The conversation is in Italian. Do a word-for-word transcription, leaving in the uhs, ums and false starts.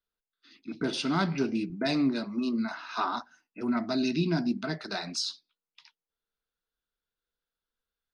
Il personaggio di Bang Min-ha è una ballerina di break dance.